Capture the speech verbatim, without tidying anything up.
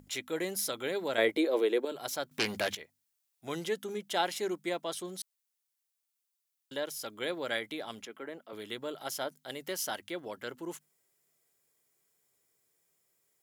आमचे कडेन सगळे व्हरायटी अवेलेबल आसात पेंटाचे. म्हणजे तुमी चारशे रुपया पासून जाल्यार सगळे व्हरायटी आमचे कडेन अवेलेबल आसात आनी ते सारके वॉटरप्रूफ